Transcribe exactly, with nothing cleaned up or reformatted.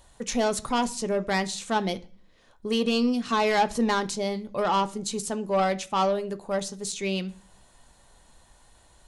or trails crossed it or branched from it, leading higher up the mountain or off into some gorge following the course of a stream.